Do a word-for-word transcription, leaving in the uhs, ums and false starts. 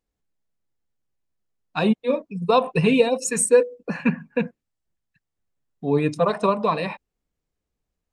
ايوه بالظبط، هي نفس الست. واتفرجت برضو على ايه.